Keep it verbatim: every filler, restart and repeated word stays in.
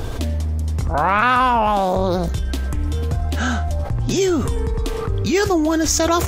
You! You're the one that set off